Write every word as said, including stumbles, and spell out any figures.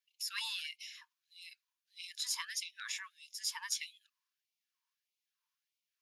所以我之前的想法是，我之前的潜意识